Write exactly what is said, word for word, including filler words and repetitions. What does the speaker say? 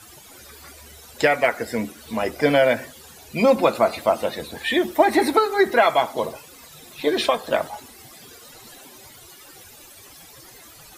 chiar dacă sunt mai tânără, nu pot face față acestor. Și faceți-vă voi treaba acolo. Și ele își fac treaba.